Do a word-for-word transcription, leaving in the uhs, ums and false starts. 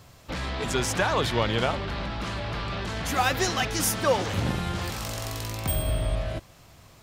It's a stylish one, you know? Drive it like you stole it.